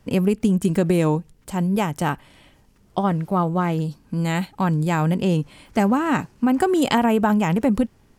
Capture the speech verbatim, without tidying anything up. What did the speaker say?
Everything Jingle Bell ฉันอยากจะอ่อนกว่าวัยนะอ่อนเยาว์นั่นเองแต่ว่ามันก็มีอะไรบางอย่างที่เป็นพฤ